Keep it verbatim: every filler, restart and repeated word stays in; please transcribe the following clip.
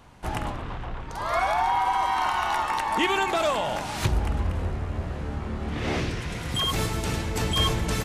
이분은 바로